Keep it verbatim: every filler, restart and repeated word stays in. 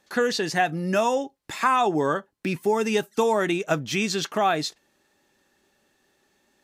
curses have no power before the authority of Jesus Christ.